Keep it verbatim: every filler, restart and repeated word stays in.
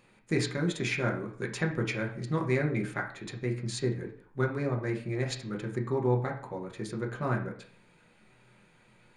This goes to show that temperature is not the only factor to be considered when we are making an estimate of the good or bad qualities of a climate.